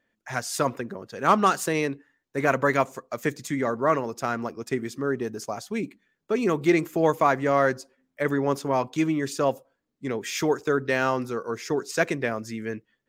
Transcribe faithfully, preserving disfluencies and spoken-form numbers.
has something going to it. Now, I'm not saying they got to break out for a fifty-two-yard run all the time like Latavius Murray did this last week. But, you know, getting four or five yards every once in a while, giving yourself, you know, short third downs or, or short second downs even,